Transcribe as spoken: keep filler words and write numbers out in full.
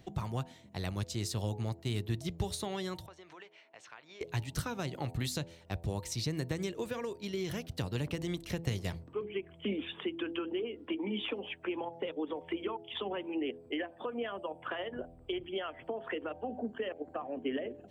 par mois. La moitié sera augmentée de dix pour cent et un troisième volet sera lié à du travail en plus. Pour Oxygène, Daniel Overlo, il est recteur de l'Académie de Créteil. L'objectif, c'est de donner des missions supplémentaires aux enseignants qui sont rémunérés. Et la première d'entre elles, eh bien, je pense qu'elle va beaucoup plaire aux parents d'élèves.